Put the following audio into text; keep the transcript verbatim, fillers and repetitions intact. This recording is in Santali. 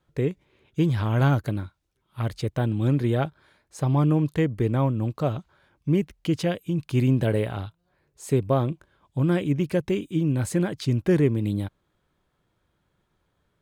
ᱛᱮ ᱤᱧ ᱦᱟᱦᱟᱲᱟ ᱟᱠᱟᱱᱟ ᱟᱨ ᱪᱮᱛᱟᱱ ᱢᱟᱹᱱ ᱨᱮᱭᱟᱜ ᱥᱟᱢᱟᱱᱚᱢᱛᱮ ᱵᱮᱱᱟᱣ ᱱᱚᱝᱠᱟ ᱢᱤᱫ ᱠᱮᱪᱟᱜ ᱤᱧ ᱠᱤᱨᱤᱧ ᱫᱟᱲᱮᱭᱟᱜᱼᱟ ᱥᱮ ᱵᱟᱝ ᱚᱱᱟ ᱤᱫᱤ ᱠᱟᱛᱮ ᱤᱧ ᱱᱟᱥᱮᱱᱟᱜ ᱪᱤᱱᱛᱟᱹ ᱨᱮ ᱢᱤᱱᱟᱹᱧᱟ ᱾